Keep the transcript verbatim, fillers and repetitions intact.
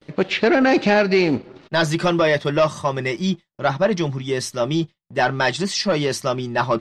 با چرا نکردیم؟ نزدیکان با آیت الله خامنه ای رهبر جمهوری اسلامی در مجلس شورای اسلامی نهاد